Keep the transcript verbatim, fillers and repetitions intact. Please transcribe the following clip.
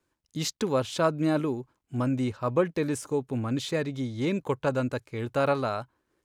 ಇಷ್ಟ್ ವರ್ಷಾದ್ಮ್ಯಾಲೂ ಮಂದಿ Hubble telescope ಮನಷ್ಯಾರಿಗಿ ಏನ್ ಕೊಟ್ಟದಂತ ಕೇಳ್ತಾರಲಾ.